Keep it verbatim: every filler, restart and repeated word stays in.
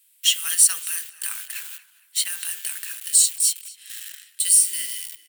喜欢上班打卡、下班打卡的事情，就是